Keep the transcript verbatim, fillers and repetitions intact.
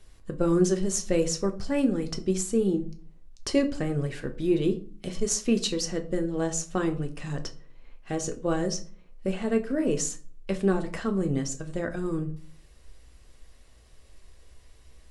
The bones of his face were plainly to be seen, too plainly for beauty, if his features had been less finely cut. As it was, they had a grace, if not a comeliness, of their own.